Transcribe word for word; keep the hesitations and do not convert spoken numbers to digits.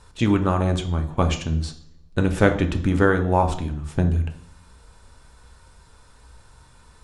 She would not answer my questions, and affected to be very lofty and offended.